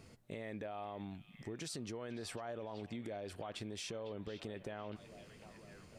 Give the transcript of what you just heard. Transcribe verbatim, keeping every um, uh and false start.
And um, we're just enjoying this ride along with you guys, watching this show and breaking it down.